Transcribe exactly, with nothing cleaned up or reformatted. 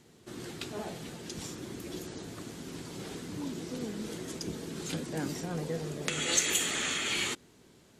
这样上来就很累。